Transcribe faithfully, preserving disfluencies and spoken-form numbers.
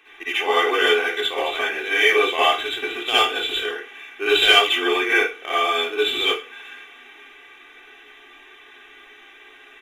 Detroit, whatever the heck it's called, sign into any of those boxes because it's not necessary. This sounds really good. Uh, this is a